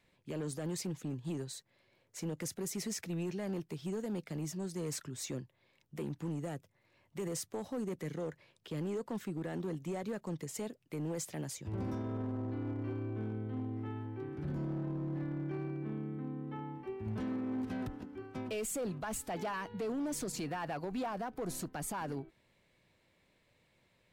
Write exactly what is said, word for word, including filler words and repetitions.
y a los daños infligidos, sino que es preciso inscribirla en el tejido de mecanismos de exclusión, de impunidad, de despojo y de terror que han ido configurando el diario acontecer de nuestra nación. Es el basta ya de una sociedad agobiada por su pasado.